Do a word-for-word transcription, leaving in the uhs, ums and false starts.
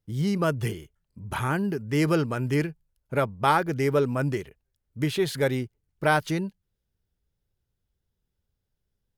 यीमध्ये भान्ड देवल मन्दिर र बाग देवल मन्दिर विशेष गरी प्राचीन